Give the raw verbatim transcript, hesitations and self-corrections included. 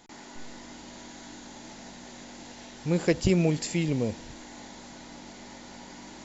мы хотим мультфильмы